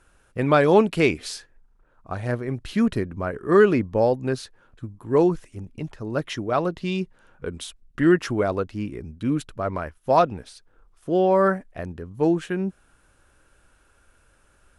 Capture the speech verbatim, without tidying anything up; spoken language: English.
In my own case, I have imputed my early baldness to growth in intellectuality and spirituality induced by my fondness for and devotion